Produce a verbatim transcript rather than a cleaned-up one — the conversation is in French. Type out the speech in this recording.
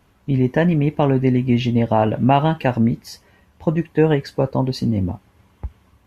Il est animé par le délégué général Marin Karmitz, producteur et exploitant de cinéma.